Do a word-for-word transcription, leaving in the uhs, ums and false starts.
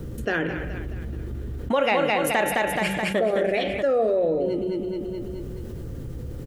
Stark. Morgan, Morgan, Stark, Stark, Stark. Correcto.